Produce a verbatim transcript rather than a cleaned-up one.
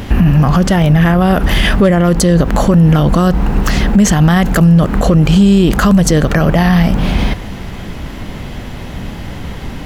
หมอเข้าใจนะคะว่าเวลาเราเจอกับคนเราก็ไม่สามารถกำหนดคนที่เข้ามาเจอกับเราได้